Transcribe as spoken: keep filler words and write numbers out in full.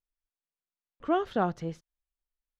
craft artist,